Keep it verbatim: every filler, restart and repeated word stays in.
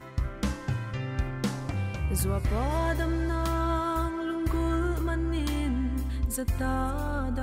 Zwa padam nang lunggul manin zata